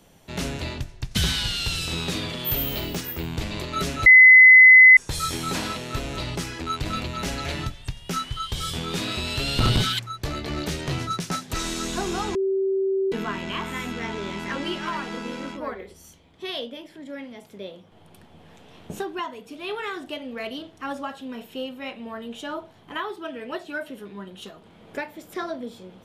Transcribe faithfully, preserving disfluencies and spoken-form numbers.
Hey, thanks for joining us today. So Bradley, today when I was getting ready, I was watching my favorite morning show, and I was wondering, what's your favorite morning show? Breakfast television.